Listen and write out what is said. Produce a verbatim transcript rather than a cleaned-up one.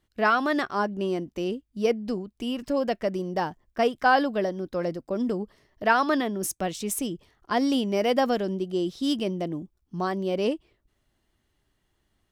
ರಾಮನ ಆಜ್ಞೆಯಂತೆ ಎದ್ದು ತೀರ್ಥೋದಕದಿಂದ ಕೈಕಾಲುಗಳನ್ನು ತೊಳೆದುಕೊಂಡು ರಾಮನನ್ನು ಸ್ಪರ್ಶಿಸಿ ಅಲ್ಲಿ ನೆರೆದವರೊಂದಿಗೆ ಹೀಗೆಂದನು ಮಾನ್ಯರೇ